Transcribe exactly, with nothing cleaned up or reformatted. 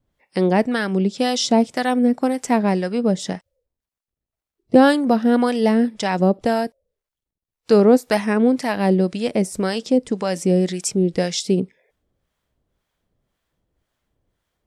انقدر معمولی که شک دارم نکنه تقلبی باشه. داین با همان لحن جواب داد: درست به همون تقلبی اسمایی که تو بازی‌های ریتمیر داشتین.